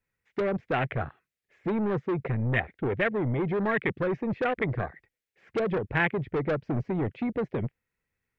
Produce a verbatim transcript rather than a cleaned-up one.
Stamps dot com. Seamlessly connect with every major marketplace and shopping cart. Schedule package pickups and see your cheapest and